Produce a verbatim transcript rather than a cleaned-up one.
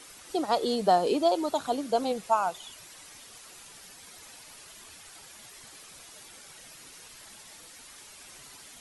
أنتِ معاه إيه ده؟ إيه ده المتخلّف ده ما ينفعش.